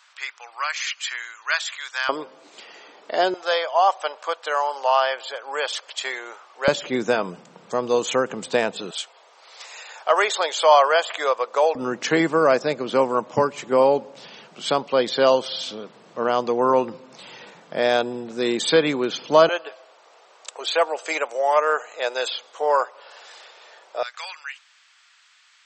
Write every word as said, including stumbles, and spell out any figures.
People rush to rescue them, and they often put their own lives at risk to rescue them from those circumstances. I recently saw a rescue of a golden retriever. I think it was over in Portugal, someplace else around the world. And the city was flooded with several feet of water, and this poor uh, golden